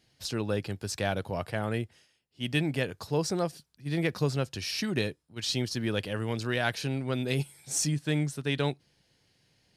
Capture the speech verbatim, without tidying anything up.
Lobster Lake in Piscataqua County. He didn't get close enough. He didn't get close enough to shoot it, which seems to be like everyone's reaction when they see things that they don't